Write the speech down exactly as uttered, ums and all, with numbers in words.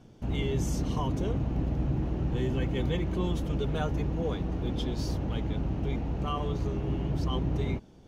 is hotter. It's like a very close to the melting point, which is like a three thousand something.